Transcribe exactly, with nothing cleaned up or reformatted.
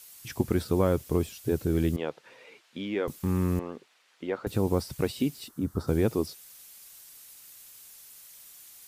присылают, просят, что это или нет. И м- я хотел вас спросить и посоветоваться.